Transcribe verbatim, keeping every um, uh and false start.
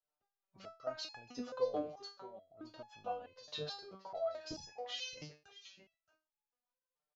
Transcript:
The breastplate of gold would have lied just to acquire six sheep.